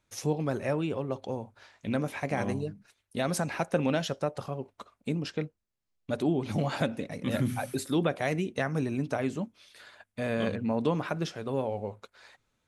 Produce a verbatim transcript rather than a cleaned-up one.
فورمال قوي اقول لك اه، انما في حاجه اه. عاديه، يعني مثلا حتى المناقشه بتاعه التخرج، ايه المشكله؟ ما تقول هو حد يعني اسلوبك عادي، اعمل اللي انت عايزه. آه، اه. الموضوع ما حدش هيدور وراك.